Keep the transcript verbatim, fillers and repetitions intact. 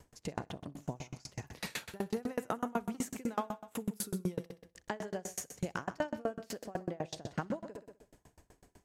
Theater und Forschungstheater. Dann erklären wir jetzt auch nochmal, wie es genau funktioniert. Also das Theater wird von der Stadt Hamburg